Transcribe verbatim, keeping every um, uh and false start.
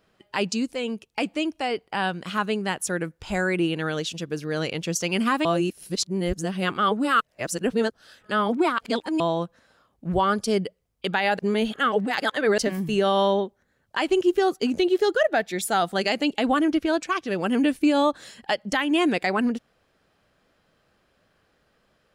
I do think, I think that um, having that sort of parody in a relationship is really interesting, and having wanted by other to feel, I think he feels, you think you feel good about yourself. Like, I think I want him to feel attractive. I want him to feel uh, dynamic. I want him to